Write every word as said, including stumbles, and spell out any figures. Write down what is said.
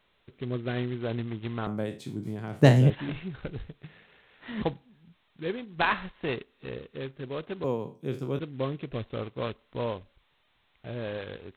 که ما زنگ میزنیم میگیم منبع چی بود این حرف خب ببین بحث ارتباط با ارتباط بانک پاسارگاد با